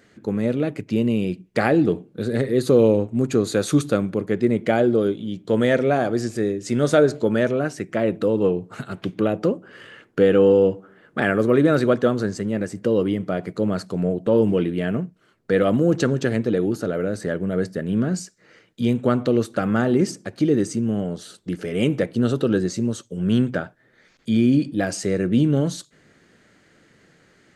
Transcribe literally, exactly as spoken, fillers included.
Comerla que tiene caldo. Es- e- Eso muchos se asustan porque tiene caldo y comerla, a veces se- si no sabes comerla, se cae todo a tu plato. Pero bueno, los bolivianos igual te vamos a enseñar así todo bien para que comas como todo un boliviano. Pero a mucha, mucha gente le gusta, la verdad, si alguna vez te animas. Y en cuanto a los tamales, aquí le decimos diferente. Aquí nosotros les decimos huminta y la servimos